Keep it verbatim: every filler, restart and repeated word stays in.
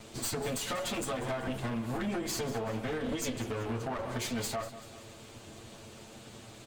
So constructions like that become really simple and very easy to build with what Christian is talking about.